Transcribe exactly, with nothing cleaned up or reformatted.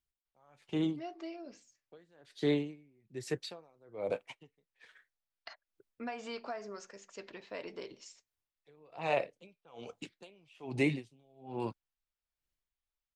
Ah, fiquei, Meu Deus. pois é, fiquei decepcionado agora. Mas e quais músicas que você prefere deles? Eu, é, então, e tem um show deles no